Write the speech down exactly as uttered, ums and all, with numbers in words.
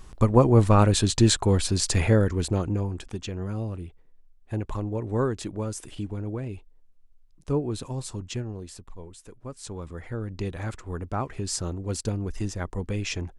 But what were Varus's discourses to Herod was not known to the generality, and upon what words it was that he went away, though it was also generally supposed that whatsoever Herod did afterward about his son was done with his approbation.